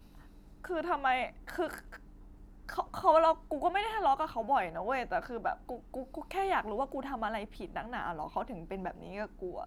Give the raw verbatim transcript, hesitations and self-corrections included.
คือทำไมคือเขาเขาเรากูก็ไม่ได้ทะเลาะกับเขาบ่อยนะเว้ยแต่คือแบบกูกูกูแค่อยากรู้ว่ากูทำอะไรผิดนักหนาหรอเขาถึงเป็นแบบนี้กับกู